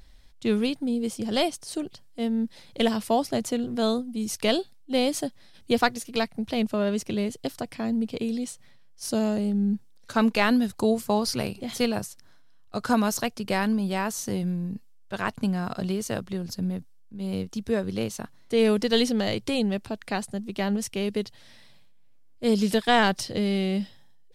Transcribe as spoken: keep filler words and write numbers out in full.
Do you read me, hvis I har læst Sult, øhm, eller har forslag til, hvad vi skal læse. Vi har faktisk ikke lagt en plan for, hvad vi skal læse efter Karin Michaëlis. Så øhm, kom gerne med gode forslag ja. til os, og kom også rigtig gerne med jeres øhm, beretninger og læseoplevelser med, med de bøger, vi læser. Det er jo det, der ligesom er ideen med podcasten, at vi gerne vil skabe et øh, litterært øh,